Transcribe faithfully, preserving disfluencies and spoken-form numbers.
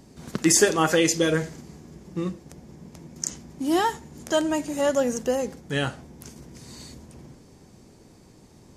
These fit my face better? Hmm? Yeah, doesn't make your head look as big. Yeah.